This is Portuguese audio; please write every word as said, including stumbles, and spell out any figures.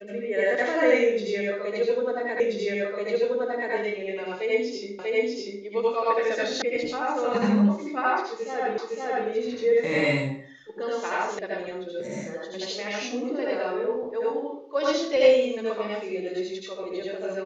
Menina, até falei um dia, qualquer dia eu vou botar na academia, qualquer dia eu vou botar na academia na frente, na frente, e vou ficar oferecendo o que a gente passa, mas não simpático, sabe? sabe? A gente vê é. o cansaço da caminhando de universidade, mas também acho muito legal. Eu, eu cogitei ainda com a minha filha, de a gente qualquer dia fazer